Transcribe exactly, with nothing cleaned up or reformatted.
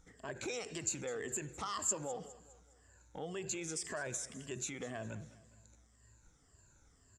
I can't get you there. It's impossible. Only Jesus Christ can get you to heaven.